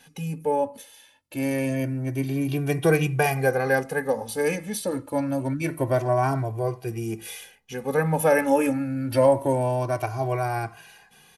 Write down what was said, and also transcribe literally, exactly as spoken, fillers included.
tipo che mm, di- l'inventore di Bang tra le altre cose. E visto che con, con Mirko parlavamo a volte di, cioè, potremmo fare noi un gioco da tavola